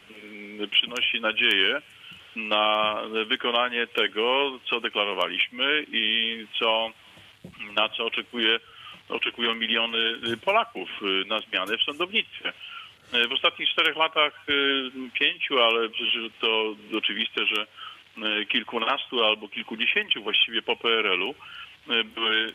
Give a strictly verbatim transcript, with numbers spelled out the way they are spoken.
przynosi nadzieję na wykonanie tego, co deklarowaliśmy i co, na co oczekuje, oczekują miliony Polaków, na zmianę w sądownictwie. W ostatnich czterech latach, pięciu, ale przecież to oczywiste, że kilkunastu albo kilkudziesięciu właściwie po P R L u były